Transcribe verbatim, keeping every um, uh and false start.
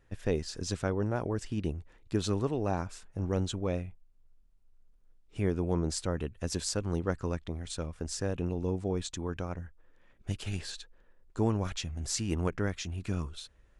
My face, as if I were not worth heeding, gives a little laugh and runs away. Here the woman started, as if suddenly recollecting herself, and said in a low voice to her daughter, "Make haste. Go and watch him, and see in what direction he goes."